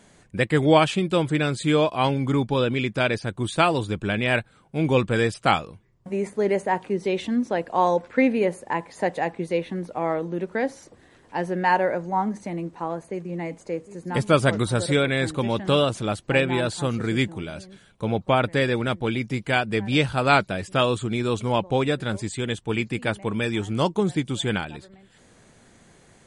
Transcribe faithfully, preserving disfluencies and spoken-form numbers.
de que Washington financió a un grupo de militares acusados de planear un golpe de Estado. These latest accusations, like all previous ac- such accusations, are ludicrous. As a matter of long-standing policy, the United States does not. Estas acusaciones, como todas las previas, son ridículas. Como parte de una política de vieja data, Estados Unidos no apoya transiciones políticas por medios no constitucionales.